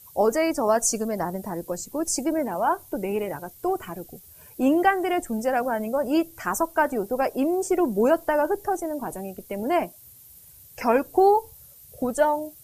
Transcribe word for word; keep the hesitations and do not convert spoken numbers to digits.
어제의 저와 지금의 나는 다를 것이고 지금의 나와 또 내일의 나가 또 다르고 인간들의 존재라고 하는 건 이 다섯 가지 요소가 임시로 모였다가 흩어지는 과정이기 때문에 결코 고정